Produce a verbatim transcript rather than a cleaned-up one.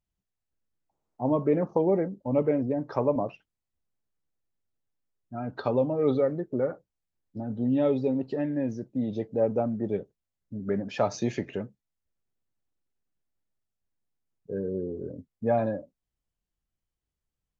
Ama benim favorim ona benzeyen kalamar. Yani kalamar özellikle yani dünya üzerindeki en lezzetli yiyeceklerden biri. Benim şahsi fikrim. Ee, yani